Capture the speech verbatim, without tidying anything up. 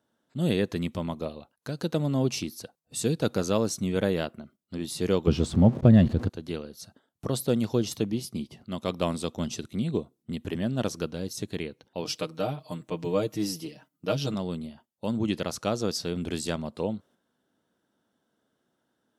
Но и это не помогало. Как этому научиться? Все это оказалось невероятным. Но ведь Серега же смог понять, как это делается. Просто он не хочет объяснить, но когда он закончит книгу, непременно разгадает секрет. А уж тогда он побывает везде, даже на Луне. Он будет рассказывать своим друзьям о том,